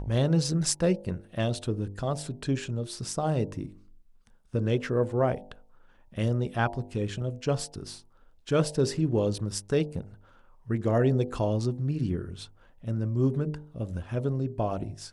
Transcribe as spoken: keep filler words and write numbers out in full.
Man is mistaken as to the constitution of society, the nature of right, and the application of justice, just as he was mistaken regarding the cause of meteors and the movement of the heavenly bodies.